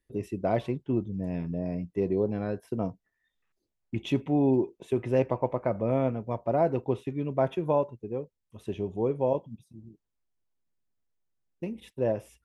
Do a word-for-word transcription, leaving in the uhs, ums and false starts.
tem cidade, tem tudo, né? né? Interior, não é nada disso não. E tipo, se eu quiser ir pra Copacabana, alguma parada, eu consigo ir no bate e volta, entendeu? Ou seja, eu vou e volto, não preciso- sem estresse.